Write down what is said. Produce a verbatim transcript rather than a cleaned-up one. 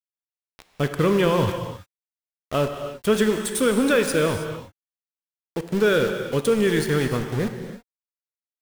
아, 그럼요. 아, 저 지금 숙소에 혼자 있어요. 어, 근데 어쩐 일이세요, 이 밤중에?